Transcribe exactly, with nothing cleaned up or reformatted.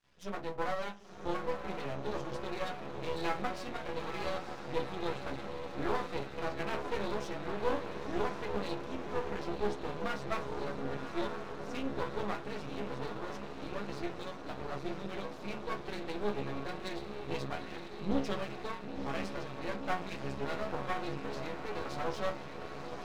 Próxima temporada por primera en toda su historia en la máxima categoría del fútbol español. Lo hace tras ganar cero dos en Lugo, lo hace con el quinto presupuesto más bajo de la competición, cinco coma tres millones de euros, igual que siendo la población número ciento treinta y nueve de habitantes de España. Mucho mérito para esta sociedad tan bien gestionada por parte del presidente de la Saosa,